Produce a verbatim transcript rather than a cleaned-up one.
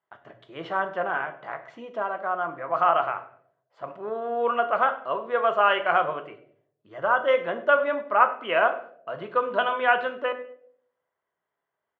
अत्र केषाञ्चन ट्याक्सीचालकानां व्यवहारः सम्पूर्णतः अव्यवसायिकः भवति। यदा ते गन्तव्यं प्राप्य अधिकं धनं याचन्ते।